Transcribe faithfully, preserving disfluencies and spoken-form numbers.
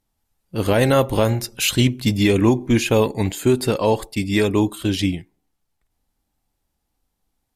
Rainer Brandt schrieb die Dialogbücher und führte auch die Dialogregie.